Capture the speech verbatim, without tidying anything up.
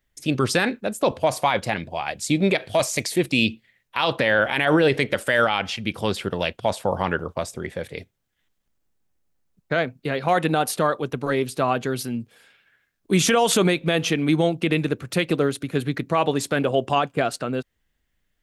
sixteen percent, that's still plus five ten implied. So you can get plus six fifty out there. And I really think the fair odds should be closer to like plus four hundred or plus three fifty. Okay. Yeah. Hard to not start with the Braves, Dodgers. And we should also make mention, we won't get into the particulars because we could probably spend a whole podcast on this.